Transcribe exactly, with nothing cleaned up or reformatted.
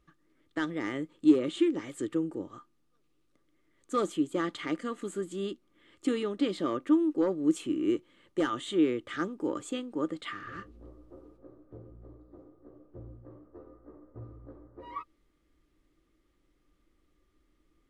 当然也是来自中国。作曲家柴科夫斯基就用这首中国舞曲表示糖果仙国的茶。